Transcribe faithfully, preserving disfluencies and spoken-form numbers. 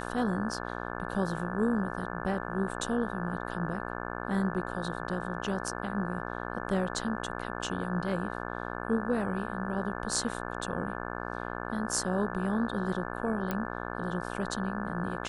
felons, because of a rumour that Bad Ruth Tolliver might come back, and because of Devil Judd's anger at their attempt to capture young Dave, grew wary and rather pacificatory. And so, beyond a little quarrelling, a little threatening, and the